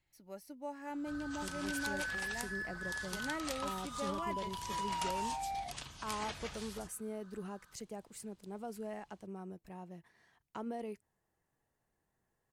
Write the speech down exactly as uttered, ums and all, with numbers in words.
suba suba hamenye mogeni na Evropy. A přehled moderních světových dějin. A potom vlastně druhák, třeťák už se na to navazuje a tam máme právě Ameriku.